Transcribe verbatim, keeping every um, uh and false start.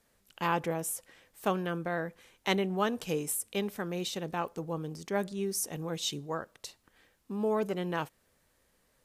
address, phone number, and in one case, information about the woman's drug use and where she worked. More than enough.